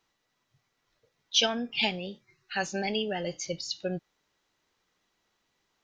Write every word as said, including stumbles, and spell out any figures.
John Kenny has many relatives from